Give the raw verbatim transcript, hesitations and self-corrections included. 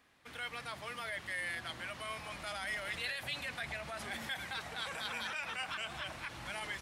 Dentro de plataforma que, que también lo podemos montar ahí hoy. Tiene finger para que no pueda subir.